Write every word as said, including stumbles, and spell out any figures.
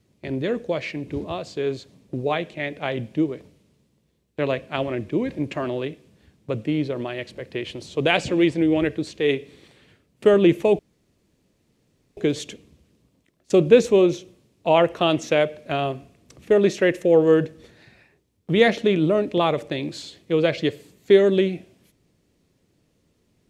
And their question to us is, why can't I do it? They're like, I want to do it internally, but these are my expectations. So that's the reason we wanted to stay fairly focused. So this was our concept, uh, fairly straightforward. We actually learned a lot of things. It was actually a fairly